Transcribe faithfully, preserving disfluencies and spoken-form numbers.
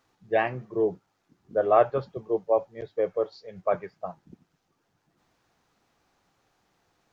Jang Group, the largest group of newspapers in Pakistan.